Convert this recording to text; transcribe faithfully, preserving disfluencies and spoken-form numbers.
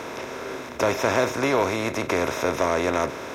Daeth y heddlu o hyd i gyrff y ddau yn